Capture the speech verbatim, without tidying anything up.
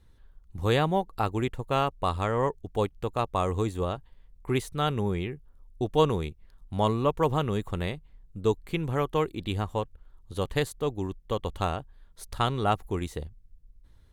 ভৈয়ামক আগুৰি থকা পাহাৰৰ উপত্যকা পাৰ হৈ যোৱা কৃষ্ণা নৈৰ উপনৈ মল্লপ্ৰভা নৈখনে দক্ষিণ ভাৰতৰ ইতিহাসত যথেষ্ট গুৰুত্ব তথা স্থান লাভ কৰিছে।